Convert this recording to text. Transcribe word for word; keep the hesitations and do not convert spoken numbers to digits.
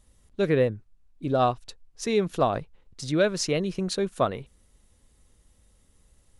Look at him. He laughed. See him fly. Did you ever see anything so funny?